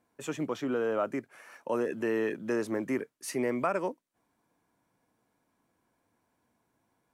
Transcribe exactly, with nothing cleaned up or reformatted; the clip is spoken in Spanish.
Eso es imposible de debatir o de, de, de desmentir. Sin embargo,